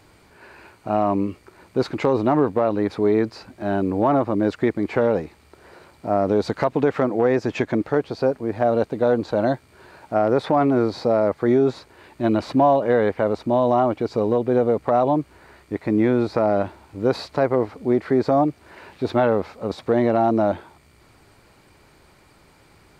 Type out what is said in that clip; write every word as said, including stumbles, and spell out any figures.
Um, this controls a number of broadleaf weeds, and one of them is Creeping Charlie. Uh, there's a couple different ways that you can purchase it. We have it at the garden center. Uh, this one is uh, for use in a small area. If you have a small lawn with just a little bit of a problem, you can use uh, this type of weed-free zone. Just a matter of, of spraying it on the